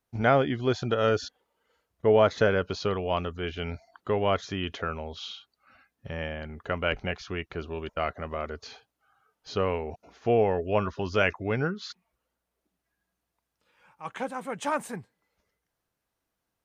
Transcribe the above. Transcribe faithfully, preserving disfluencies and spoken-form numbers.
now that you've listened to us, go watch that episode of WandaVision. Go watch The Eternals. And come back next week because we'll be talking about it. So, for Wonderful Zach winners, I'll cut off for Johnson.